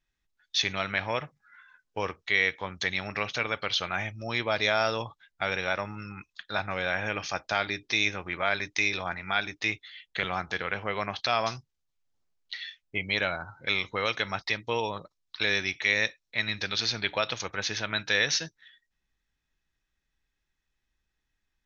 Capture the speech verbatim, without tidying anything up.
sino al mejor, porque contenía un roster de personajes muy variados, agregaron las novedades de los Fatalities, los Vivality, los Animality, que en los anteriores juegos no estaban. Y mira, el juego al que más tiempo le dediqué en Nintendo sesenta y cuatro fue precisamente ese.